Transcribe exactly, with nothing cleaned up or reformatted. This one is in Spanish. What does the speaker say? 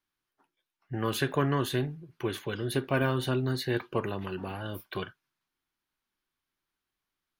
No se conocen, pues fueron separados al nacer por la malvada Dra.